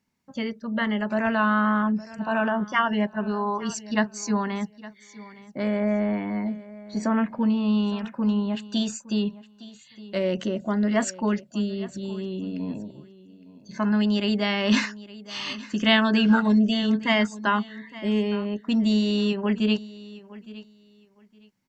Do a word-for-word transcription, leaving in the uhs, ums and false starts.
Ti hai detto bene, la parola, la parola chiave è proprio ispirazione. Eh, ci sono alcuni, alcuni artisti eh, che quando li ascolti ti, ti fanno venire idee, ti creano dei mondi in testa, e quindi vuol dire